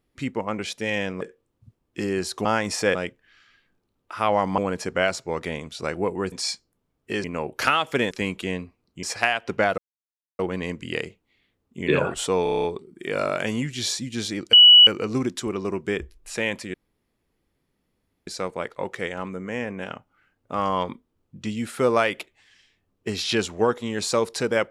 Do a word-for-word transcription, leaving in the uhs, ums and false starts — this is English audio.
people understand is mindset, like how our mind went into basketball games. Like what we're is, you know, confident thinking is half the battle in the N B A. You yeah. know, so uh, and you just you just alluded to it a little bit, saying to yourself like, okay, I'm the man now. Um, do you feel like it's just working yourself to that